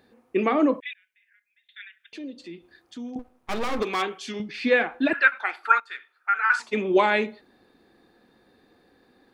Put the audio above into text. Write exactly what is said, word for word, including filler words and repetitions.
In my own opinion, they have missed an opportunity to allow the man to share. Let them confront him and ask him why